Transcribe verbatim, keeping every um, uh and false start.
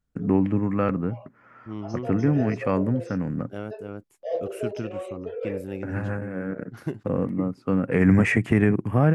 doldururlardı. Hı hı. Hatırlıyor musun? Hiç aldın mı sen ondan? Evet evet. Öksürtürdü sonra genizine gidince. He, ondan sonra elma şekeri hala